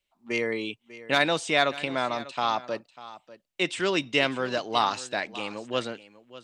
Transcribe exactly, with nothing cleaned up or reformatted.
very, you know, I know Seattle came out on top, but it's really Denver that lost that game. It wasn't